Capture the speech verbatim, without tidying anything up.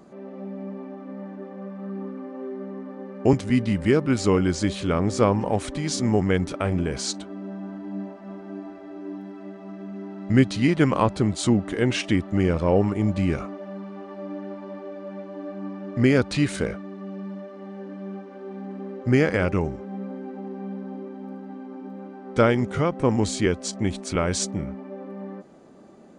Und wie die Wirbelsäule sich langsam auf diesen Moment einlässt. Mit jedem Atemzug entsteht mehr Raum in dir. Mehr Tiefe. Mehr Erdung. Dein Körper muss jetzt nichts leisten.